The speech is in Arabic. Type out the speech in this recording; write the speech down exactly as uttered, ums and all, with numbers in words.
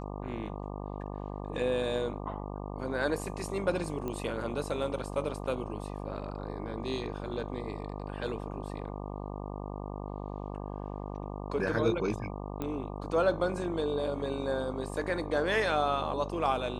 امم آه، انا انا ست سنين بدرس بالروسي، يعني الهندسه اللي انا درستها درستها بالروسي، ف يعني دي خلتني حلو في الروسي يعني. دي كنت حاجة بقول لك كويسة. امم كنت بقول لك بنزل من ال- من ال- من السكن الجامعي، آه، على طول على